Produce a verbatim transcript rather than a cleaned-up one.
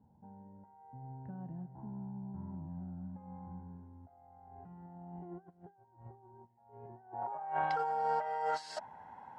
Caracola.